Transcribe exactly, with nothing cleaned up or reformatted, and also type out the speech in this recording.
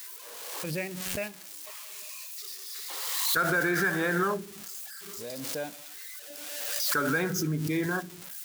Presente. Caldarese Agnello. Presente. Calvenzi Michele.